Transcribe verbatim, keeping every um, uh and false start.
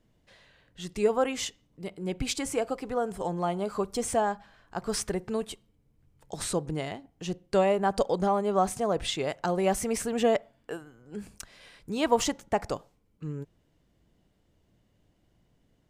Že ty hovoríš, ne, nepíšte si ako keby len v online, choďte sa ako stretnúť osobne, že to je na to odhalenie vlastne lepšie, ale ja si myslím, že uh, nie vo všet... Takto.